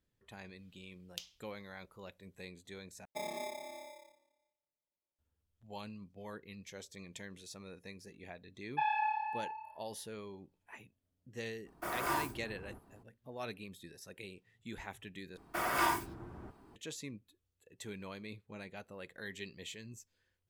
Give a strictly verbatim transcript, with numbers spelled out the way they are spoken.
time in game, like going around collecting things, doing something. One, more interesting in terms of some of the things that you had to do, but also I the I kind of get it. I, I, like a lot of games do this, like a you have to do this. It just seemed to annoy me when I got the like urgent missions.